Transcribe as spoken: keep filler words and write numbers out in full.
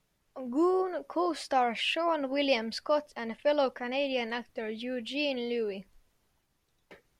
"Goon" co-stars Seann William Scott and fellow Canadian actor Eugene Levy.